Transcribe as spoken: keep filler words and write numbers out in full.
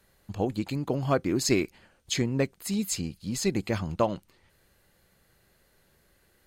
普已經公開表示全力支持以色列嘅行動。